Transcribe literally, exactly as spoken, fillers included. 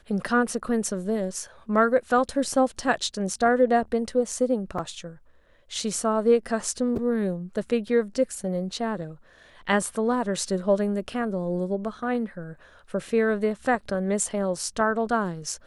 In consequence of this, Margaret felt herself touched and started up into a sitting posture. She saw the accustomed room, the figure of Dixon in shadow, as the latter stood holding the candle a little behind her, for fear of the effect on Miss Hale's startled eyes.